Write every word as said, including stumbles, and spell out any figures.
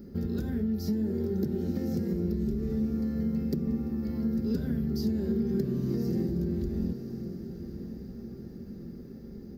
Learn to breathe in you. Learn to breathe in you.